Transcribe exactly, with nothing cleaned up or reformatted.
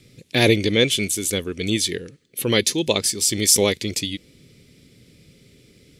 Adding dimensions has never been easier. For my toolbox, you'll see me selecting to use